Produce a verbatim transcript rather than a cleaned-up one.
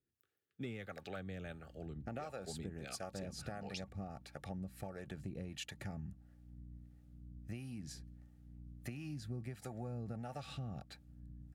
Niin, ekana tulee mieleen Olympia. And other spirits are there standing apart upon the forehead of the age to come. These, these will give the world another heart,